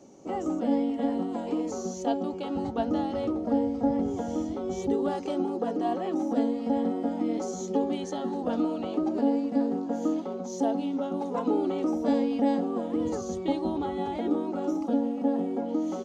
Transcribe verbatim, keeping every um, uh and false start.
Satu que mu bandare dua que mu bandare Stubisa uba muni Sagimba uba muni